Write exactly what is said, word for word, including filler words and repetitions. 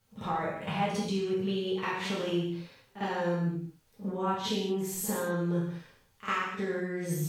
part had to do with me actually um, watching some actors